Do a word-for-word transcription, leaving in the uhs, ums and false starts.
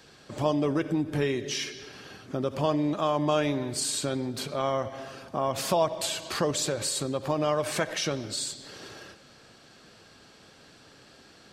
Upon the written page and upon our minds and our, our thought process and upon our affections,